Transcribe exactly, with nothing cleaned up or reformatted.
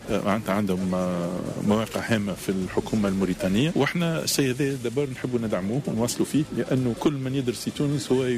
معناتها عندهم مواقع هامة في الحكومة الموريتانية، وإحنا الشيء هذا دابا نحبوا ندعموه ونواصلوا فيه، لأنه كل من يدرس في تونس هو